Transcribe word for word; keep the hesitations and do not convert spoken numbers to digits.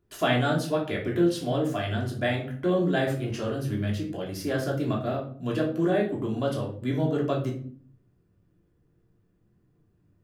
Finance वा capital small finance bank term life insurance विम्याची policy आसा ती म्हाका म्हज्या पुराय कुटुंबाचो विमो करपाक दिता?